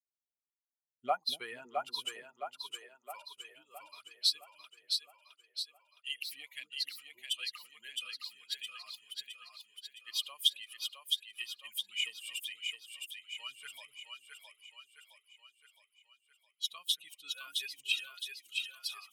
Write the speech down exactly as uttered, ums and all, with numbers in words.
Langt sværere, langt sværere, langt sværere, langt sværere, langt sværere. Helt firkantet skal man bruge tre komponenter, et stofskift, et stofskift, et informationssystem, og en behold, og en behold, og en behold. Stofskiftet er essentielt.